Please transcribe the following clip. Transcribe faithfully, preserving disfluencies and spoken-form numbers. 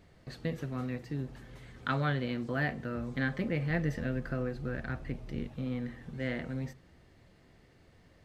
Expensive on there too. I wanted it in black though, and I think they have this in other colors, but I picked it in that. Let me see.